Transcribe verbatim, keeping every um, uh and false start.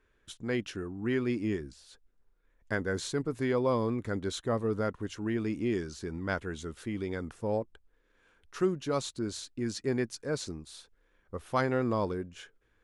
nature really is, and as sympathy alone can discover that which really is in matters of feeling and thought, true justice is in its essence a finer knowledge